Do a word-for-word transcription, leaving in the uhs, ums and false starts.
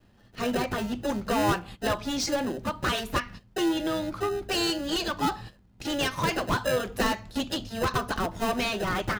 ให้ได้ไปญี่ปุ่นก่อนแล้วพี่เชื่อหนูก็ไปสักปีหนึ่งครึ่งปีอย่างนี้แล้วก็ทีเนี้ยค่อยแบบว่าเออจะคิดอีกทีว่าเอาจะเอาพ่อแม่ย้ายต่าง